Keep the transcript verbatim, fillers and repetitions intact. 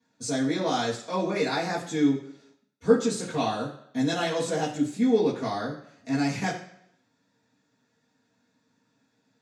So I realized, oh, wait, I have to purchase a car, and then I also have to fuel a car, and I have...